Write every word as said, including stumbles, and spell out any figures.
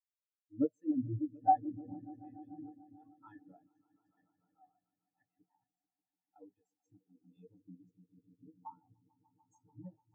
Let's see in the book that you I would just simply be able to use